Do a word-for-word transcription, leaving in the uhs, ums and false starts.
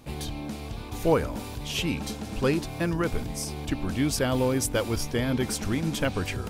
foil, sheet, plate, and ribbons to produce alloys that withstand extreme temperature